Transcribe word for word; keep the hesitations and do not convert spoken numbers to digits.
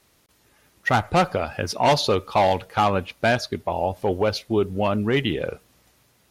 Tripucka has also called college basketball for Westwood One Radio.